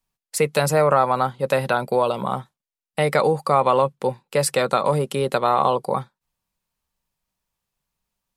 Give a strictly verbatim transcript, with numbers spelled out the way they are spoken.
Sitten seuraavana jo tehdään kuolemaa, eikä uhkaava loppu keskeytä ohi kiitävää alkua.